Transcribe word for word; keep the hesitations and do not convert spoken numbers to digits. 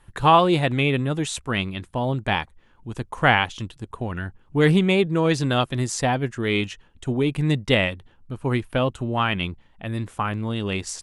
Collie had made another spring and fallen back with a crash into the corner, where he made noise enough in his savage rage to waken the dead before he fell to whining and then finally lay still.